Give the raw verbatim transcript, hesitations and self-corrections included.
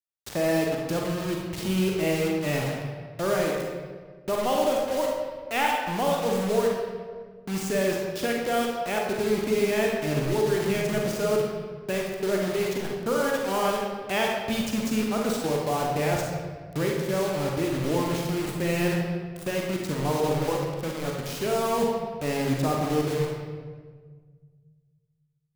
Tag W P A N. Alright. The mullet of at mullet of Mort. He says, checked out at the W P A N and Warrior Enhancement episode. Thanks for the recommendation. Heard on at B T T underscore podcast. Great show. I'm a big War Machine fan. Thank you to Mullet of Mort for checking out the show. And we talked a little bit